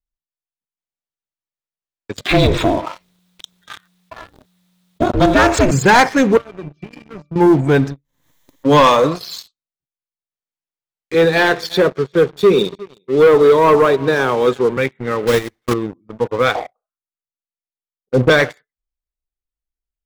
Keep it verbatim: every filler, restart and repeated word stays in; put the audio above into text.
It's painful. But that's exactly where the Jesus movement was in Acts chapter fifteen, where we are right now as we're making our way through the book of Acts. In fact,